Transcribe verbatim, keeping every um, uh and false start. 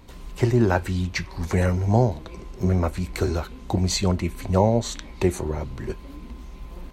Quel est l'avis du Gouvernement? Même avis que la Commission des finances, défavorable.